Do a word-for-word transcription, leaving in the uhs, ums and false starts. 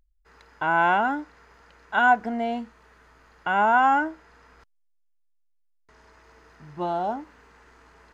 A, Agne, A. B,